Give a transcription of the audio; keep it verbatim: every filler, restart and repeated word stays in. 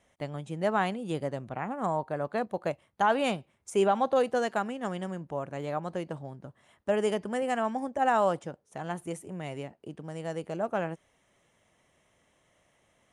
tenga un chin de vaina y llegue temprano o que lo que, porque está bien, si vamos toditos de camino, a mí no me importa, llegamos toditos juntos. Pero de que tú me digas, nos vamos a juntar a las ocho, sean las diez y media, y tú me digas, de que loca,